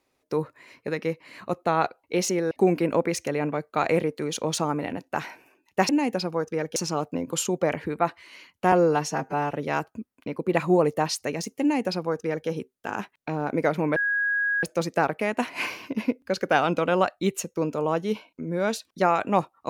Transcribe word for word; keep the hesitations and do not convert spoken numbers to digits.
jotenkin ottaa esille kunkin opiskelijan vaikka erityisosaaminen, että tässä näitä sä voit vieläkin, sä saat niinku superhyvä, tällä sä pärjäät, niinku pidä huoli tästä, ja sitten näitä sä voit vielä kehittää, mikä olisi mun mielestä tosi tärkeää, koska tämä on todella itsetuntolaji myös. Ja no,